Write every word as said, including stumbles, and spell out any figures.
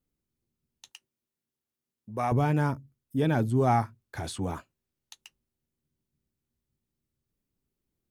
Babana yana zuwa kasuwa.